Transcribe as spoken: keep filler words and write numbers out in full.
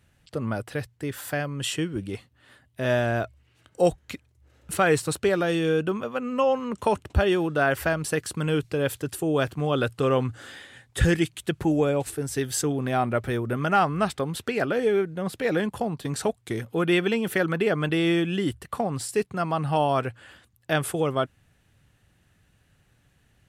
de här trettiofem tjugo. Eh, och Färjestad spelar ju, de var någon kort period där, fem sex minuter efter två ett målet då de tryckte på i offensiv zon i andra perioden. Men annars, de spelar ju de spelar ju en kontringshockey. Och det är väl ingen fel med det, men det är ju lite konstigt när man har en forward